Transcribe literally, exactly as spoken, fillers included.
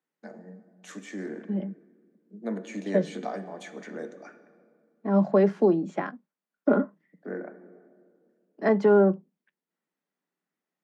嗯，出去对，那么剧烈的去打羽毛球之类的吧。然后恢复一下。对的。那就